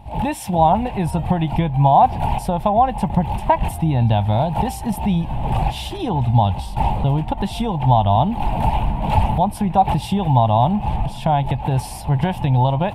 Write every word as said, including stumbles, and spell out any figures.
This one is a pretty good mod. So if I wanted to protect the Endeavor, this is the shield mod. So we put the shield mod on. Once we dock the shield mod on, let's try and get this. We're drifting a little bit.